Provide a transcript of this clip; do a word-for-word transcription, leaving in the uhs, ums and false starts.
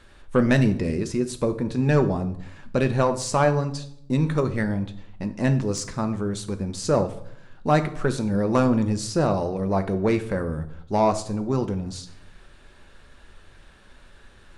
For many days he had spoken to no one, but had held silent, incoherent, and endless converse with himself, like a prisoner alone in his cell, or like a wayfarer lost in a wilderness.